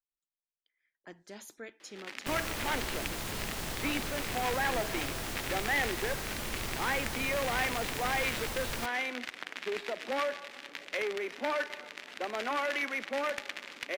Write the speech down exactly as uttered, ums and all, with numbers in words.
A desperate Timoteo... Good conscience, decent morality demands it. I feel I must rise at this time to support a report, the Minority Report,